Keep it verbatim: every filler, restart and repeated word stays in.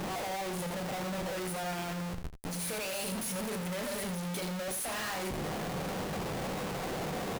uma coisa, comprando uma coisa diferente no Rio Grande, que ele não sai.